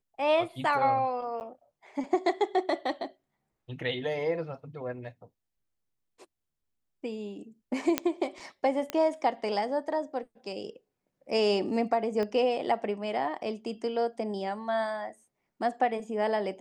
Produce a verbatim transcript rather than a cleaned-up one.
¡Eso! Increíble, eres bastante buena en esto. Sí. Pues es que descarté las otras porque eh, me pareció que la primera, el título tenía más, más parecido a la letra